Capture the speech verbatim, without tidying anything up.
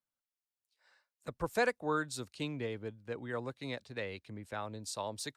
The prophetic words of King David that we are looking at today can be found in Psalm